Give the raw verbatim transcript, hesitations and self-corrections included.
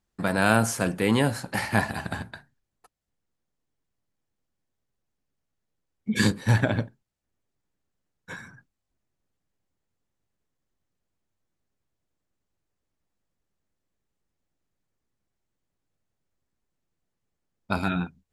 Empanadas salteñas. Ajá.